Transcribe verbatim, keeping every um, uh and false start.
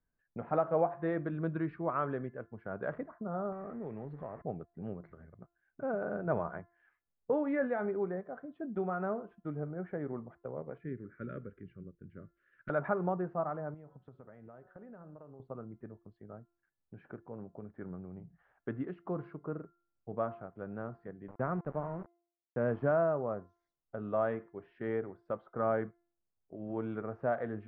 انه حلقه واحده بالمدري شو عامله مئة ألف مشاهده. اخي احنا نونو صغار، مو مثل مو مثل غيرنا، آه نواعي. ويلي عم يقول هيك اخي شدوا معنا، شدوا الهمه وشيروا المحتوى، بشيروا الحلقه بركي ان شاء الله تنجح. هلا الحلقه الماضيه صار عليها مئة وخمسة وسبعين لايك، خلينا هالمره نوصل ل مئتين وخمسين لايك. نشكركم ونكون كثير ممنونين. بدي اشكر شكر مباشر للناس يلي الدعم تبعهم تجاوز اللايك والشير والسبسكرايب والرسائل